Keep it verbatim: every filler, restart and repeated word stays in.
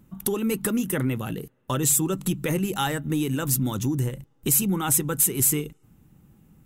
तोल में कमी करने वाले। और इस सूरत की पहली आयत में ये लफ्ज मौजूद है, इसी मुनासिबत से इसे